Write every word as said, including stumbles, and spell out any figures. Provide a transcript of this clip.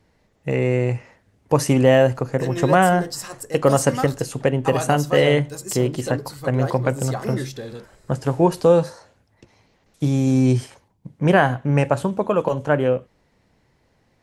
eh, posibilidad de escoger Wenn du mucho letzten más, Matches hat's de etwas conocer gente gemacht, súper aber das war ja, interesante das ist ja que nicht quizás damit co- zu también vergleichen, was comparte es hier nuestros, angestellt hat. nuestros gustos. Y mira, me pasó un poco lo contrario.